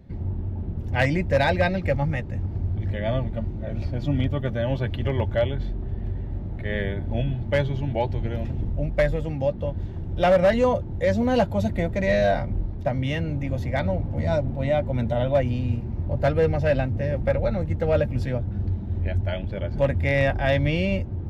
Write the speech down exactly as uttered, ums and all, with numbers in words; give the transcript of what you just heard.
Ahí literal gana el que más mete. El que gana, es un mito que tenemos aquí los locales, que un peso es un voto, creo, ¿no? Un peso es un voto. La verdad, yo, es una de las cosas que yo quería también, digo, si gano, voy a, voy a comentar algo ahí, o tal vez más adelante, pero bueno, aquí te voy a la exclusiva. Ya está, muchas gracias. Porque a mí,